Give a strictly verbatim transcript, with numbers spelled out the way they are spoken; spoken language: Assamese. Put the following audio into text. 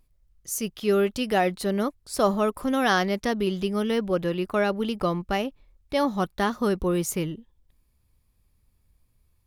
ছিকিউৰিটি গাৰ্ডজনক চহৰখনৰ আন এটা বিল্ডিঙলৈ বদলি কৰা বুলি গম পাই তেওঁ হতাশ হৈ পৰিছিল।